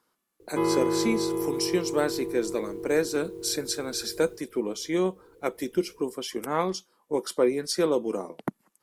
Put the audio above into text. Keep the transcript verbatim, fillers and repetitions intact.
Exercix funcions bàsiques de l'empresa sense necessitar titulació, aptituds professionals o experiència laboral.